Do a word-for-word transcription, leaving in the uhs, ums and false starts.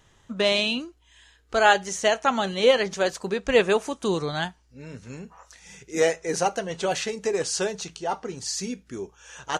bem para, de certa maneira, a gente vai descobrir, prever o futuro, né? Uhum. É, exatamente, eu achei interessante que, a princípio, a